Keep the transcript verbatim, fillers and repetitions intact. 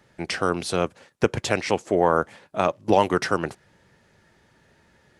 in terms of the potential for uh, longer term